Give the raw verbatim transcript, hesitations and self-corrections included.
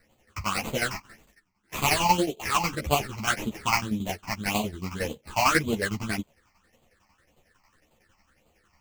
concept. How, how is the process of actually finding that technology? Was it hard? Was everything on